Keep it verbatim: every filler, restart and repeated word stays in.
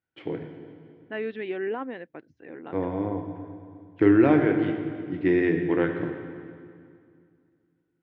좋아해. 나 요즘에 열라면에 빠졌어, 열라면. 아. 열라면이 이게 뭐랄까